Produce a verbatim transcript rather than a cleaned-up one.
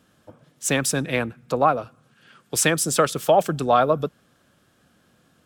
Samson and Delilah. Well, Samson starts to fall for Delilah, but